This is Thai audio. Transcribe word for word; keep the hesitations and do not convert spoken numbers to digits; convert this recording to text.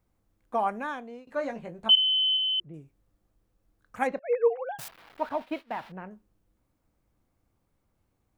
ก่อนหน้านี้ก็ยังเห็นทำดีใครจะไปรู้ล่ะว่าเขาคิดแบบนั้น